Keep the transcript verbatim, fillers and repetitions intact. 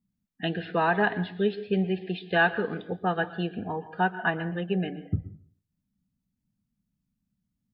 Ein Geschwader entspricht hinsichtlich Stärke und operativem Auftrag einem Regiment.